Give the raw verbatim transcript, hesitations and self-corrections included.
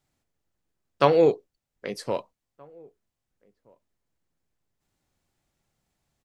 动物，没错。动物，没错。